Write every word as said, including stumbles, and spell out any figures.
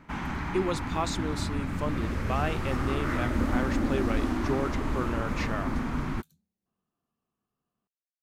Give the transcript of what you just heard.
It was posthumously funded by and named after Irish playwright George Bernard Shaw.